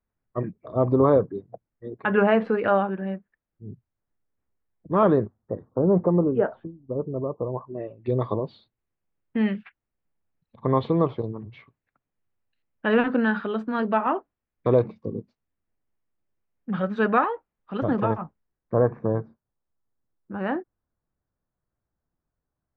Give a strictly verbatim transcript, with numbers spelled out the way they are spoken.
عبد عبد الوهاب يعني، يمكن. عبد الوهاب، سوري، اه عبد الوهاب. مم. ما علينا. طيب خلينا نكمل يا القصص بتاعتنا بقى طالما احنا جينا خلاص. امم كنا وصلنا لفين؟ انا مش فاكر. غالبا كنا خلصنا أربعة. ثلاثة ثلاثة. ما خلصناش أربعة. لا خلصنا ثلاثة. أربعة. ثلاثة ثلاثة. بجد؟